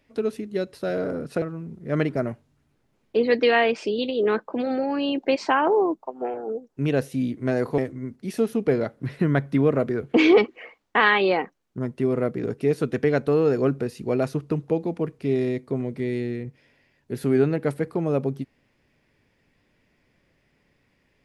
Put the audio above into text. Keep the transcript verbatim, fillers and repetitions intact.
pero sí ya sa- son americanos. Eso te iba a decir y no es como muy pesado, como... Mira, sí, me dejó, me- hizo su pega, me activó rápido, Ah, ya. me activó rápido. Es que eso te pega todo de golpes, igual asusta un poco porque es como que el subidón del café es como de a poquito.